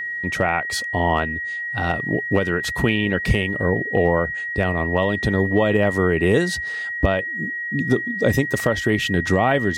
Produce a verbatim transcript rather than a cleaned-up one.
tracks on uh, w- whether it's Queen or King or or down on Wellington or whatever it is. But the, I think the frustration of drivers